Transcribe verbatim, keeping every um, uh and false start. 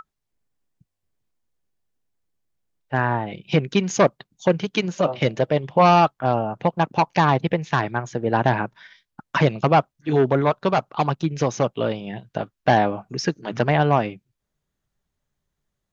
ใช่เห็นกินสดคนที่กินสดเห็นจะเป็นพวกเอ่อพวกนักเพาะกายที่เป็นสายมังสวิรัติอะครับเห็นเขาแบบอยู่บนรถก็แบบเอามากินสดๆเลยอย่างเงี้ยแต่แต่รู้สึกเหมือนจะไม่อร่อย